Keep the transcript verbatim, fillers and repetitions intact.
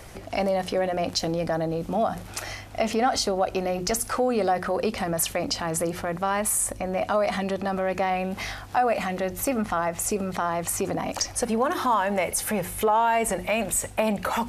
And then if you're in a mansion, you're going to need more. If you're not sure what you need, just call your local Ecomist franchisee for advice, and their oh eight hundred number again, oh eight hundred, seven five seven five seven eight. So if you want a home that's free of flies and ants and cockroaches,